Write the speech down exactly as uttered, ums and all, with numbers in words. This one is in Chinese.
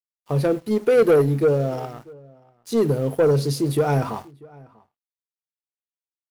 好像必备的一个技能或者是兴趣爱好。